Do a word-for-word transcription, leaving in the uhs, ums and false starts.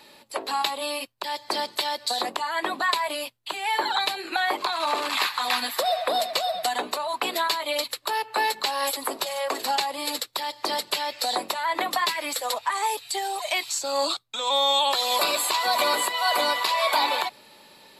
to party, touch, touch, touch, but I got nobody here on my own. I wanna but I'm broken hearted. Cry, cry, cry since the day we parted. Touch, touch, touch, but I got nobody, so I do it so low.